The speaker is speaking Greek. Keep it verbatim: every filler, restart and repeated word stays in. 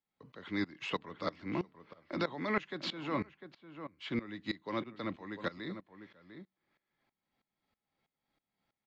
παιχνίδι στο πρωτάθλημα, ενδεχομένως και τη σεζόν. Συνολική εικόνα του ήταν πολύ καλή.